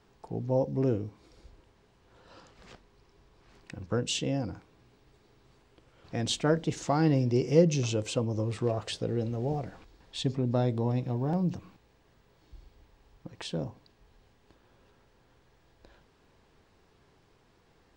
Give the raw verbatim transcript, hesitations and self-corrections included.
cobalt blue, and burnt sienna. And start defining the edges of some of those rocks that are in the water, simply by going around them, like so.